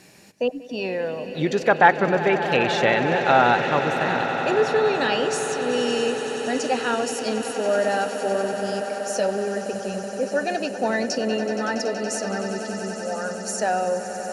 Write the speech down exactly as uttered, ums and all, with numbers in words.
Thank you. You just got back from a vacation, uh, how was that? It was really nice. We rented a house in Florida for a week, so we were thinking, if we're gonna be quarantining, we might as well be somewhere we can be warm, so